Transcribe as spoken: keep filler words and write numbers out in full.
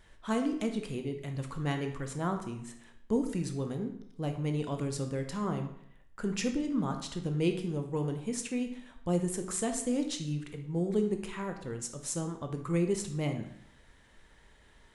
Highly educated and of commanding personalities, both these women, like many others of their time, contributed much to the making of Roman history by the success they achieved in molding the characters of some of the greatest men.